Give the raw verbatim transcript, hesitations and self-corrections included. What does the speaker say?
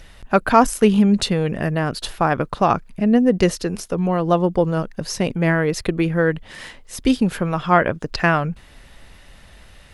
A costly hymn tune announced five o'clock, and in the distance the more lovable note of Saint Mary's could be heard, speaking from the heart of the town.